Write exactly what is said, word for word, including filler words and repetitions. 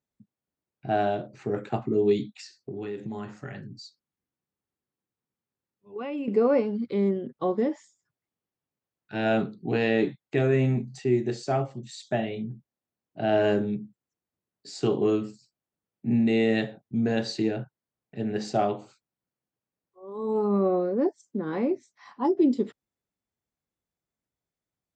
uh, for a couple of weeks with my friends. Where are you going in August? Um, we're going to the south of Spain, um, sort of near Murcia in the south. Oh, that's nice. I've been to